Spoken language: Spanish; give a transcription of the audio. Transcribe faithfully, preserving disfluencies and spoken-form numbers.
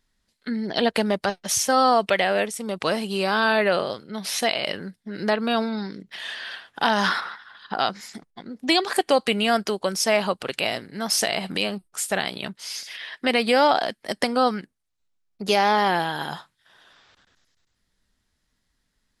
Mm, Lo que me pasó para ver si me puedes guiar o no sé, darme un, ah, ah, digamos que tu opinión, tu consejo, porque no sé, es bien extraño. Mira, yo eh, tengo ya